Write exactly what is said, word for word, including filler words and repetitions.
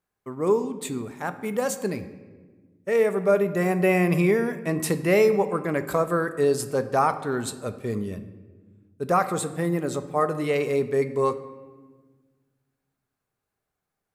The Road to Happy Destiny. Hey everybody, Dan Dan here, and today what we're going to cover is the doctor's opinion. The doctor's opinion is a part of the A A Big Book.